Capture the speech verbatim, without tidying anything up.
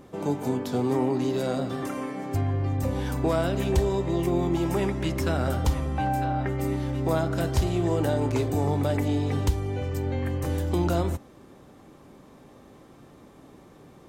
kukutunulira waliwo obulumi mwempita wakati wo nange bwomanyi nga